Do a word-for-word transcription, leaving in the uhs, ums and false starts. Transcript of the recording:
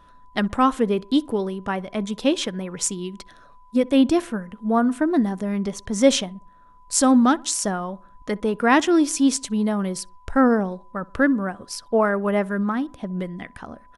and profited equally by the education they received, yet they differed one from another in disposition, so much so that they gradually ceased to be known as Pearl or Primrose, or whatever might have been their color.